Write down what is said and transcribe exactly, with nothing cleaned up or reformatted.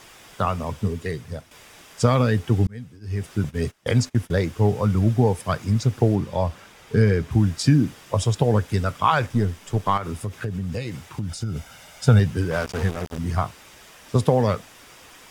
Der er nok noget galt her. Så er der et dokument vedhæftet med danske flag på og logoer fra Interpol og øh, politiet, og så står der Generaldirektoratet for Kriminalpolitiet. Sådan et ved jeg altså heller, som vi har. Så står der